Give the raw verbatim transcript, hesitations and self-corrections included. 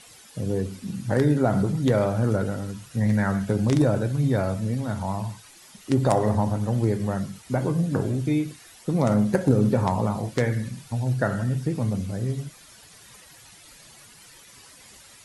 Rồi phải làm đúng giờ hay là ngày nào từ mấy giờ đến mấy giờ, miễn là họ yêu cầu là hoàn thành công việc và đáp ứng đủ cái đúng là chất lượng cho họ là ok, không không cần nhất thiết là mình phải